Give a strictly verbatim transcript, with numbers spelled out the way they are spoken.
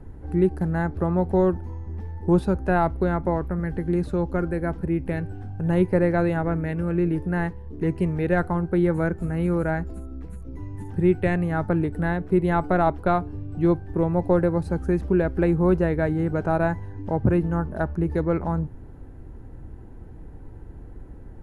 Click करना है। Promo code हो सकता है आपको यहाँ पर ऑटोमेटिकली शो कर देगा फ्री टेन, नहीं करेगा तो यहाँ पर मैन्युअली लिखना है, लेकिन मेरे अकाउंट पर ये वर्क नहीं हो रहा है। फ्री टेन यहाँ पर लिखना है, फिर यहाँ पर आपका जो प्रोमो कोड है वो सक्सेसफुल अप्लाई हो जाएगा, यही बता रहा है। Offer is not applicable on